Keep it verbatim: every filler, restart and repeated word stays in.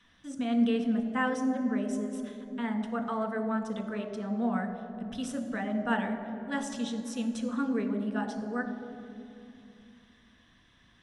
Missus Mann gave him a thousand embraces, and, what Oliver wanted a great deal more, a piece of bread and butter, lest he should seem too hungry when he got to the work.